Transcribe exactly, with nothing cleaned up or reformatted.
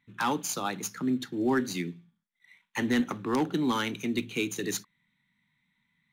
outside is coming towards you, and then a broken line indicates that it's